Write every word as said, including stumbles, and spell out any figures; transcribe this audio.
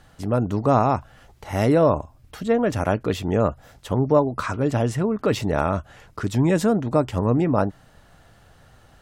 하지만 누가 대여 투쟁을 잘할 것이며 정부하고 각을 잘 세울 것이냐, 그 중에서 누가 경험이 많